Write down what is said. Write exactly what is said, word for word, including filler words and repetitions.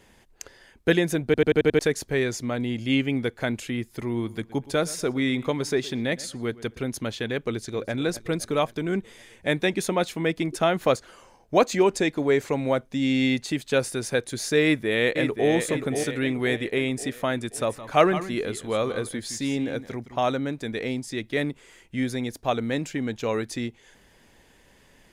Billions and taxpayers' money leaving the country through the Guptas. We're in conversation next with the Prince Mashele, political analyst. Prince, good afternoon, and thank you so much for making time for us. What's your takeaway from what the Chief Justice had to say there, and also considering where the A N C finds itself currently as well, as we've seen through Parliament and the A N C again using its parliamentary majority?